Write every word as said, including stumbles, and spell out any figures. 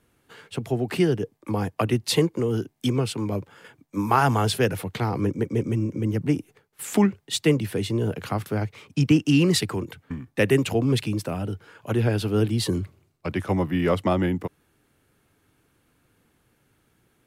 så provokerede det mig, og det tændte noget i mig, som var meget, meget svært at forklare, men, men, men, men jeg blev fuldstændig fascineret af Kraftwerk i det ene sekund, mm. da den trommemaskine startede, og det har jeg så været lige siden. Og det kommer vi også meget med ind på.